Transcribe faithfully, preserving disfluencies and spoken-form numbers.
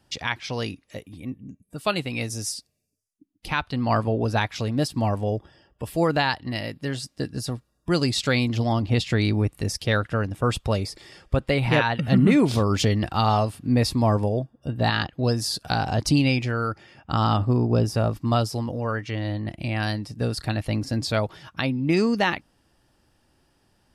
actually, uh, the funny thing is, is Captain Marvel was actually Miss Marvel before that, and uh, there's there's a really strange long history with this character in the first place. But they had yep. a new version of Miss Marvel that was uh, a teenager uh, who was of Muslim origin and those kind of things. And so I knew that